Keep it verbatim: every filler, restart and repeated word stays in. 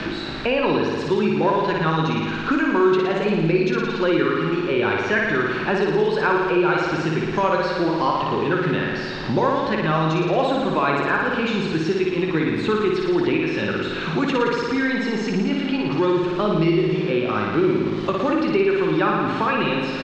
Analysts believe Marvell Technology could emerge as a major player in the A I sector as it rolls out A I-specific products for optical interconnects. Marvell Technology also provides application-specific integrated circuits for data centers, which are experiencing significant growth amid the A I boom. According to data from Yahoo Finance,